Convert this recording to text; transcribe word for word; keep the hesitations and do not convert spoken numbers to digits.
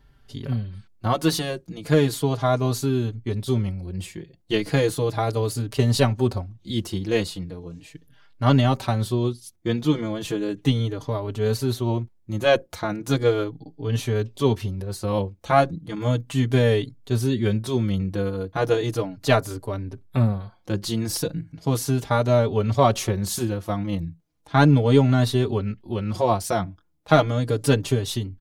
题啦。嗯，然后这些你可以说它都是原住民文学，也可以说它都是偏向不同议题类型的文学。然后你要谈说原住民文学的定义的话，我觉得是说你在谈这个文学作品的时候，它有没有具备就是原住民的它的一种价值观的嗯的精神，或是它在文化诠释的方面，它挪用那些文文化上它有没有一个正确性，